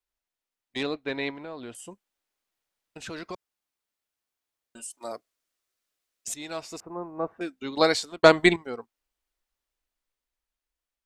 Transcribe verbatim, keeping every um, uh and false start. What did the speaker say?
Bir yıllık deneyimini alıyorsun. Çocuk oluyorsun abi. Zihin hastasının nasıl duygular yaşadığını ben bilmiyorum.